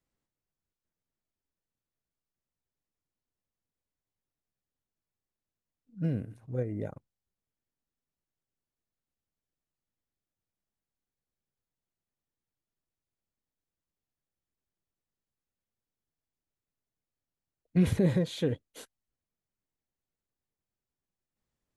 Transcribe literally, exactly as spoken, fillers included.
嗯，我也一样。是。